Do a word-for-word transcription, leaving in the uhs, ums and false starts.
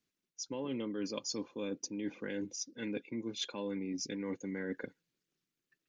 Smaller numbers also fled to New France and the English colonies in North America.